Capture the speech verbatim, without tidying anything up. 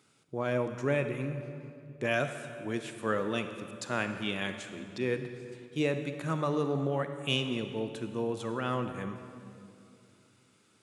While dreading death, which for a length of time he actually did, he had become a little more amiable to those around him.